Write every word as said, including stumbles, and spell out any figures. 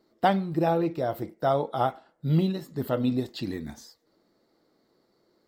tan grave que ha afectado a miles de familias chilenas.